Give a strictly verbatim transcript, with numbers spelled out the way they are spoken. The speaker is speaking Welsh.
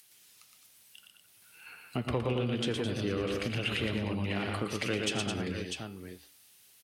Mae pobl yn ei defnyddio wrth gynhyrchu ammonia ac wrth greu tanwydd.